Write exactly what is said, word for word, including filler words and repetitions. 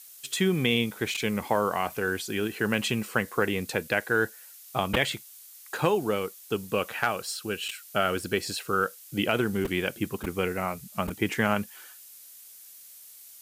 two main Christian horror authors that you'll hear mentioned, Frank Peretti and Ted Decker. Um, they actually co-wrote the book House, which uh, was the basis for the other movie that people could have voted on on the Patreon.